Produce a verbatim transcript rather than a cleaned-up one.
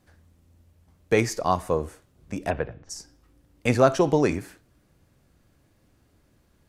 based off of the evidence. Intellectual belief